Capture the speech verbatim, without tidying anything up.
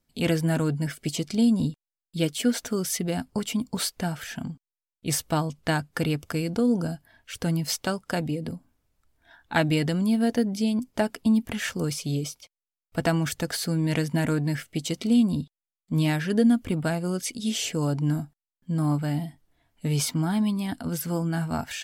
и разнородных впечатлений, я чувствовал себя очень уставшим и спал так крепко и долго, что не встал к обеду. Обеда мне в этот день так и не пришлось есть, потому что к сумме разнородных впечатлений неожиданно прибавилось еще одно, новое, весьма меня взволновавшее.